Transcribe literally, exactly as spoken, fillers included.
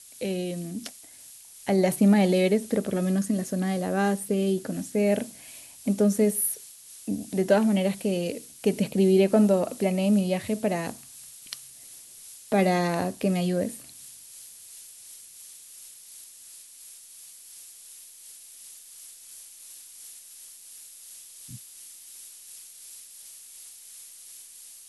eh, a la cima del Everest, pero por lo menos en la zona de la base y conocer. Entonces, de todas maneras que, que te escribiré cuando planee mi viaje para, para que me ayudes.